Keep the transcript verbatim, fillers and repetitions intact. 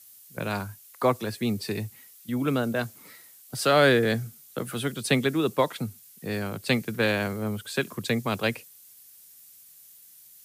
hvad der er et godt glas vin til julemaden der. Og så, øh, så har vi forsøgt at tænke lidt ud af boksen, øh, og tænkt lidt, hvad, hvad man måske selv kunne tænke mig at drikke.